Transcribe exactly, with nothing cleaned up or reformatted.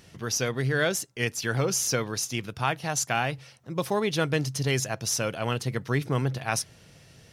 We're Sober Heroes. It's your host, Sober Steve, the podcast guy. And before we jump into today's episode, I want to take a brief moment to ask